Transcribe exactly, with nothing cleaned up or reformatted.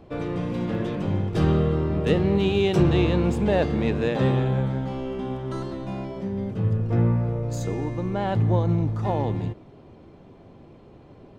Then the Indians met me there. So the mad one called me